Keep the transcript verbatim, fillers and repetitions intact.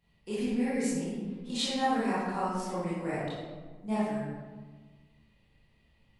If he marries me, he should never have cause for regret. Never.